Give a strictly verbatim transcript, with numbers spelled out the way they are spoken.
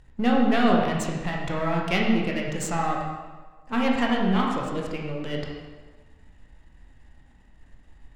No, no, answered Pandora, again beginning to sob. I have had enough of lifting the lid.